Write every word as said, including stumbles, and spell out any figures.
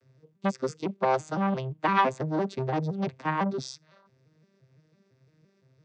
riscos que possam aumentar essa volatilidade dos mercados.